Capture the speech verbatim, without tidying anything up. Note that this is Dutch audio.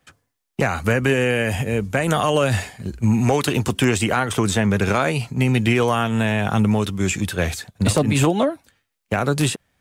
Ja, we hebben uh, bijna alle motorimporteurs die aangesloten zijn bij de R A I... nemen deel aan, uh, aan de Motorbeurs Utrecht. Is dat bijzonder? Ja, dat is